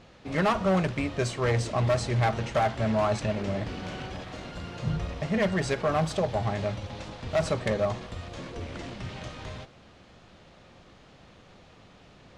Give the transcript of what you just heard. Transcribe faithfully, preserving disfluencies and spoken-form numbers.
You're not going to beat this race unless you have the track memorized anyway. I hit every zipper and I'm still behind him. That's okay though.